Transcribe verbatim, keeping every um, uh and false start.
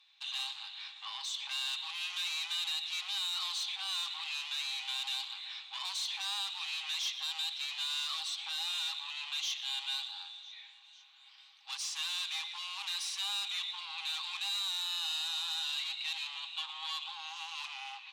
فأصحاب الميمنة ما أصحاب الميمنة وأصحاب المشأمة ما أصحاب المشأمة والسابقون السابقون أولئك المقربون